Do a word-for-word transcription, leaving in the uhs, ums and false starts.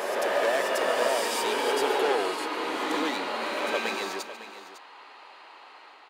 Back to the sequence of goals. Three coming in just